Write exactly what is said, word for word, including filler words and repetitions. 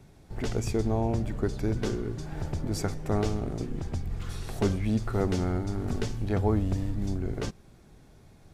Plus passionnant du côté de, de certains produits comme euh, l'héroïne ou le...